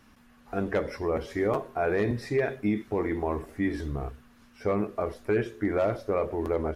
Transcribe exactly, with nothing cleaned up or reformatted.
Encapsulació, herència i polimorfisme són els tres pilars de la programació.